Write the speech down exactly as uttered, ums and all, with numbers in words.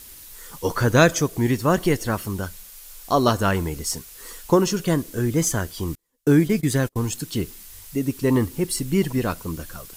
O kadar çok mürit var ki etrafında. Allah daim eylesin. Konuşurken öyle sakin, öyle güzel konuştu ki dediklerinin hepsi bir bir aklımda kaldı.